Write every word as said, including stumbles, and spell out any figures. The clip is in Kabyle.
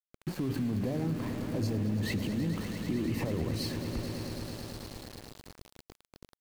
Ur tmudd ara azal n usikel i tarwa-s.